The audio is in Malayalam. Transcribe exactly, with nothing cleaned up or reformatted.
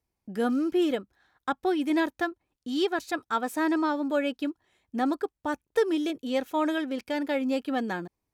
ഗംഭീരം! അപ്പോ ഇതിനർത്ഥം ഈ വർഷം അവസാനമാവുമ്പോഴേക്കും നമുക്ക് പത്ത് മില്യൺ ഇയർഫോണുകൾ വിൽക്കാൻ കഴിഞ്ഞേക്കുമെന്നാണ്.